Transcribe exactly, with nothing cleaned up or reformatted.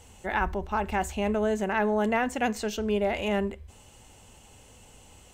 your Apple Podcast handle is, and I will announce it on social media and